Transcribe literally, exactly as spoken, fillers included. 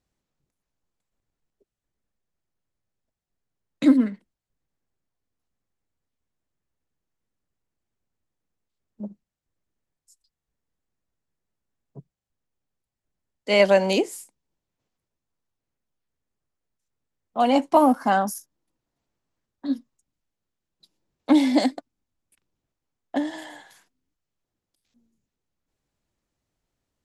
¿Te rendís? Una esponja.